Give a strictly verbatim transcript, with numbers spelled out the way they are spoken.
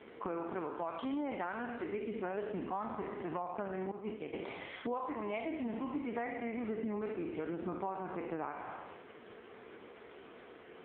koje upravo počinje. Danas će biti svojevrsni koncert vokalne muzike. U okviru njega će nastupiti zaista izuzetni umetnici, odnosno poznate pevači.